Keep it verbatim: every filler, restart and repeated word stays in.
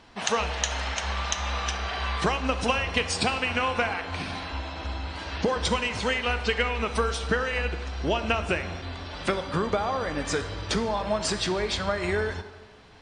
In front. From the flank, it's Tommy Novak. four twenty-three left to go in the first period. one nothing. Philip Grubauer, and it's a two-on-one situation right here.